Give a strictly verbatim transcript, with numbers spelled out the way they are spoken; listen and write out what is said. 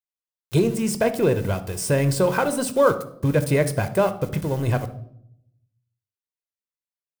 Gainsey speculated about this, saying, so how does this work? Boot F T X back up, but people only have a